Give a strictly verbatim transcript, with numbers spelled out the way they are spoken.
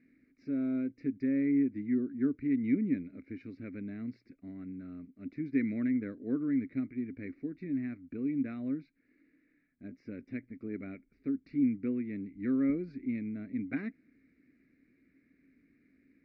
Uh, today, the Euro- European Union officials have announced on uh, on Tuesday morning they're ordering the company to pay fourteen point five billion dollars. That's uh, technically about thirteen billion euros in uh, in back.